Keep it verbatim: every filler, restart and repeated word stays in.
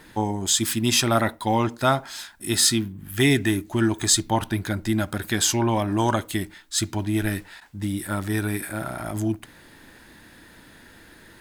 si finisce la raccolta e si vede quello che si porta in cantina, perché è solo allora che si può dire di avere uh, avuto